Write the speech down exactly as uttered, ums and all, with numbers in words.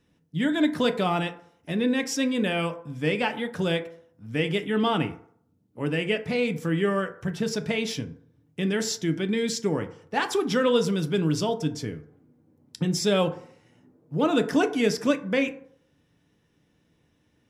You're going to click on it, and the next thing you know, they got your click, they get your money, or they get paid for your participation in their stupid news story. That's what journalism has been resulted to. And so one of the clickiest clickbait